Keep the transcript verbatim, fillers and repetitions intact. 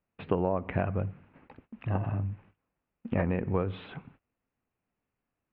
the log cabin. Um, and it was